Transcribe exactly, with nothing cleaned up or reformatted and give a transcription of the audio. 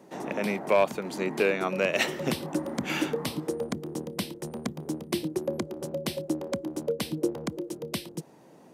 Any bathrooms need doing, I'm there.